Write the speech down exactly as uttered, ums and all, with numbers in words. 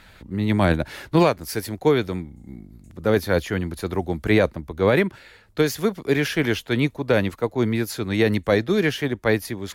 минимально. Ну ладно, с этим ковидом давайте о чем-нибудь о другом приятном поговорим. То есть вы решили, что никуда, ни в какую медицину я не пойду, и решили пойти в